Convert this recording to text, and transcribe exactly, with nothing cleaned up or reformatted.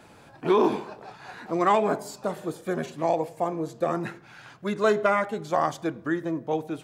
Ugh. And when all that stuff was finished and all the fun was done, we'd lay back exhausted, breathing both his